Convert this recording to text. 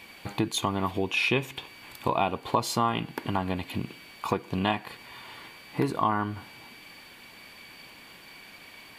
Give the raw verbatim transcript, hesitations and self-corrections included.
So I'm going to hold shift, he'll add a plus sign, and I'm going to click the neck, his arm,